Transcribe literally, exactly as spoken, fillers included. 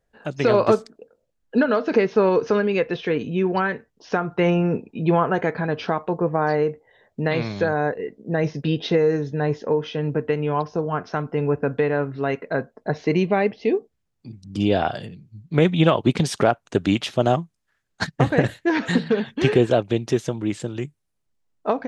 I think So, I'm uh, just no, no, it's okay. So, so let me get this straight. You want something, you want like a kind of tropical vibe, nice, mm, uh, nice beaches, nice ocean, but then you also want something with a bit of like a, a city vibe too? yeah, maybe you know we can scrap the beach for now Okay. because I've been to some recently. Okay.